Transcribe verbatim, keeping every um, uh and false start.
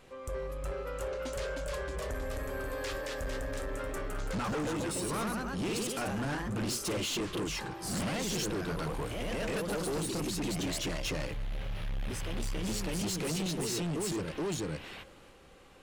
На острове Севан есть одна блестящая точка. Знаете, что это такое? Это остров серебристых чаек. Бесконечно синий цвет озера